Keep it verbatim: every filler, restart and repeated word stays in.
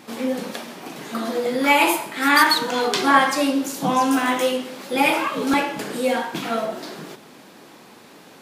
Let's have a party for Mary. Let's make here.